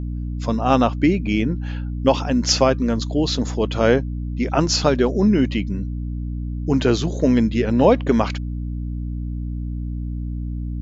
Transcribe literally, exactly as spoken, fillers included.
von A nach B gehen, noch einen zweiten ganz großen Vorteil: Die Anzahl der unnötigen Untersuchungen, die erneut gemacht